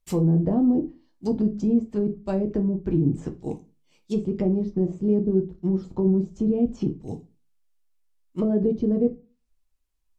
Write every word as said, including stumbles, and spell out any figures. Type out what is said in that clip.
Фонодамы будут действовать по этому принципу, если, конечно, следуют мужскому стереотипу. Молодой человек